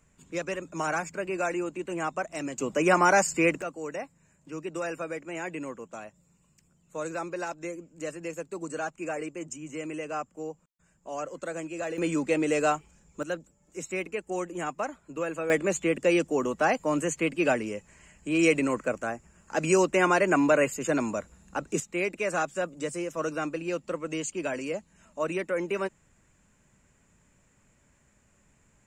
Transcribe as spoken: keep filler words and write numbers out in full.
या फिर महाराष्ट्र की गाड़ी होती तो यहाँ पर एम एच होता है। ये हमारा स्टेट का कोड है जो कि दो अल्फाबेट में यहाँ डिनोट होता है। फॉर एग्जाम्पल आप देख जैसे देख सकते हो गुजरात की गाड़ी पे जी जे मिलेगा आपको, और उत्तराखंड की गाड़ी में यूके मिलेगा। मतलब स्टेट के कोड यहाँ पर दो अल्फाबेट में स्टेट का ये कोड होता है, कौन से स्टेट की गाड़ी है ये ये डिनोट करता है। अब ये होते हैं हमारे नंबर, रजिस्ट्रेशन नंबर। अब स्टेट के हिसाब से, अब जैसे फॉर एग्जाम्पल ये उत्तर प्रदेश की गाड़ी है और ये ट्वेंटी वन